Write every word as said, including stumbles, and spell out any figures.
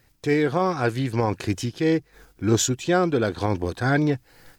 Téhéran a vivement critiqué le soutien de la Grande-Bretagne